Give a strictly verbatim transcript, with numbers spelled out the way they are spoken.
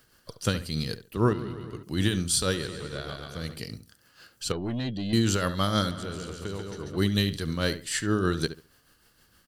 thinking it through, but we didn't say it without thinking. So we need to use our minds as a filter. We need to make sure that